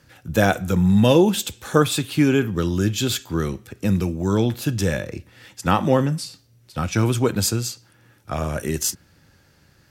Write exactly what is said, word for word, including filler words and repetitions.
that the most persecuted religious group in the world today is not Mormons, it's not Jehovah's Witnesses, uh, it's